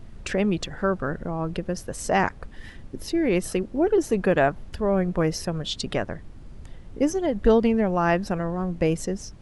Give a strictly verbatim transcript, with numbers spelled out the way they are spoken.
Train me to Herbert, or I'll give us the sack. But seriously, what is the good of throwing boys so much together? Isn't it building their lives on a wrong basis?